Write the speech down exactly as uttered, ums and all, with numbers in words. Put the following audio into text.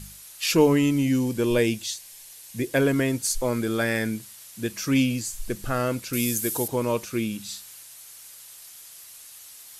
showing you the lakes, the elements on the land, the trees, the palm trees, the coconut trees.